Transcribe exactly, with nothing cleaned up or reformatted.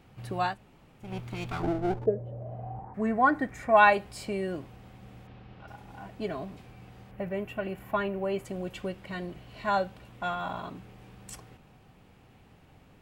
to us, facilitate our research. We want to try to, uh, you know, eventually find ways in which we can help um,